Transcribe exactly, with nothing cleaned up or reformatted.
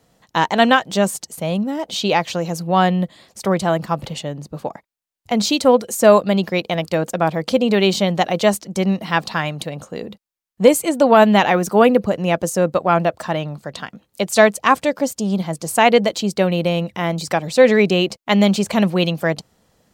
Uh, and I'm not just saying that. She actually has won storytelling competitions before. And she told so many great anecdotes about her kidney donation that I just didn't have time to include. This is the one that I was going to put in the episode but wound up cutting for time. It starts after Christine has decided that she's donating and she's got her surgery date, and then she's kind of waiting for it.